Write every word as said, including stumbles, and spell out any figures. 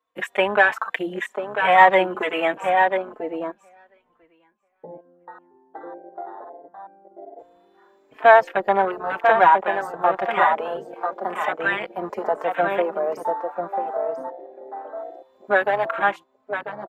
stained glass cookies, add ingredients, add ingredients. First, we're going to remove the wrappers of the candy and separate into the different flavors. The different flavors. We're going to crush. We're going to